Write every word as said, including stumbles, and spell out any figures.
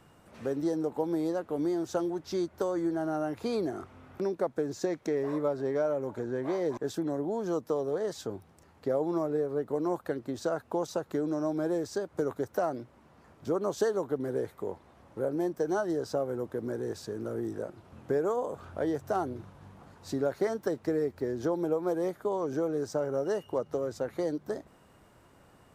vendiendo comida, comía un sanguchito y una naranjina. Nunca pensé que iba a llegar a lo que llegué. Es un orgullo todo eso, que a uno le reconozcan quizás cosas que uno no merece, pero que están. Yo no sé lo que merezco, realmente nadie sabe lo que merece en la vida, pero ahí están. Si la gente cree que yo me lo merezco, yo les agradezco a toda esa gente.